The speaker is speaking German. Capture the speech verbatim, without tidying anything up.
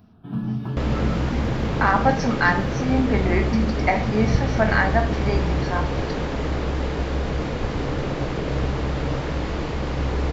Aber zum Anziehen benötigt er Hilfe von einer Pflegekraft.